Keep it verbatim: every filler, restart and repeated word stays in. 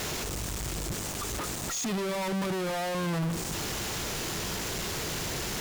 сериал Марианна.